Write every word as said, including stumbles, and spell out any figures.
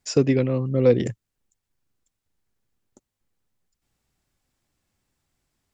exótico no, no lo haría.